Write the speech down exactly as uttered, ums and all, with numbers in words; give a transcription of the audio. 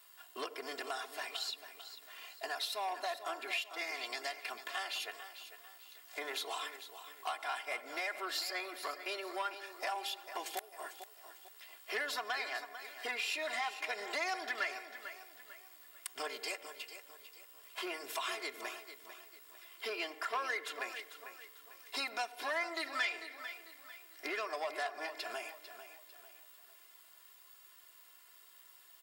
looking into my face. And I saw that understanding and that compassion in his life like I had never seen from anyone else before. Here's a man who should have condemned me, but he didn't. He invited me. He encouraged me. He befriended me. You don't know what that meant to me.